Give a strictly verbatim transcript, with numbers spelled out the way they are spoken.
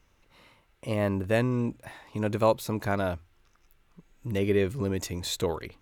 and then, you know, develop some kind of negative limiting story.